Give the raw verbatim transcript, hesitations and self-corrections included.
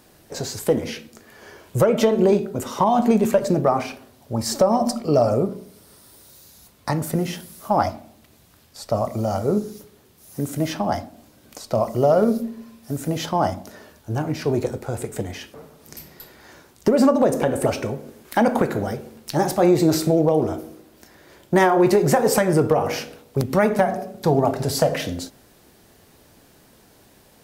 This is the finish. Very gently, with hardly deflecting the brush, we start low and finish high. Start low and finish high. Start low and finish high. And that will ensure we get the perfect finish. There is another way to paint a flush door, and a quicker way, and that's by using a small roller. Now, we do exactly the same as a brush. We break that door up into sections.